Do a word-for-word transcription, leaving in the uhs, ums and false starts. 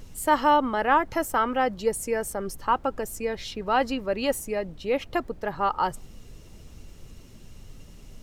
सः मराठसाम्राज्यस्य संस्थापकस्य शिवाजीवर्यस्य ज्येष्ठपुत्रः आसीत्।